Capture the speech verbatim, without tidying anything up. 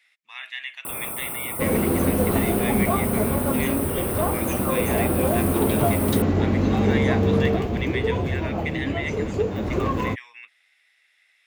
बाहर जाने का तो मिलता ही नहीं है, फैमिली के साथ किधर एंजॉयमेंट ये काम हो गया पागल हो गए यार एक दूसरे को करके। अभी तो यार दूसरे कंपनी में जाओ यार, आपके ध्यान में है कि मतलब कौन सी कंपनी जो